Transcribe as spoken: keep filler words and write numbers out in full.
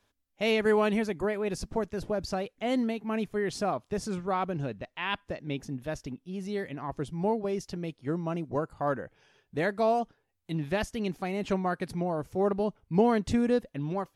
Hey everyone, here's a great way to support this website and make money for yourself. This is Robinhood, the app that makes investing easier and offers more ways to make your money work harder. Their goal? Investing in financial markets more affordable, more intuitive, and more